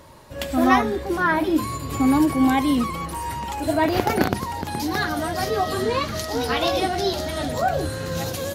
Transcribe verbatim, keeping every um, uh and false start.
সোনাম কুমারী। সোনাম কুমারী, তোদের বাড়ি এখানে? না, আমার বাড়ি ওখানে। আরে এদের বাড়ি এখানে।